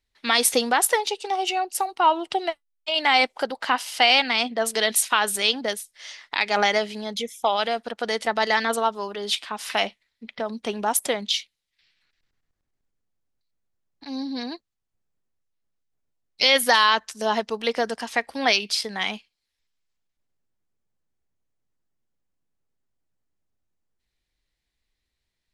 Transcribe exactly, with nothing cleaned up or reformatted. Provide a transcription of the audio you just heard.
Mas tem bastante aqui na região de São Paulo também. Na época do café, né, das grandes fazendas, a galera vinha de fora para poder trabalhar nas lavouras de café. Então tem bastante. Uhum. Exato, da República do Café com Leite, né?